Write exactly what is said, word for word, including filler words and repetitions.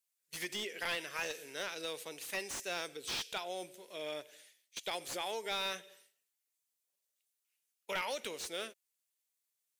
wie wir die reinhalten. Ne? Also von Fenster bis Staub, äh, Staubsauger oder Autos. Ne?